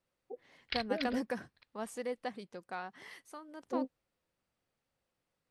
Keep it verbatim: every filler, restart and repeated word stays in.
がなかなか忘れたりとか、そんなと、うん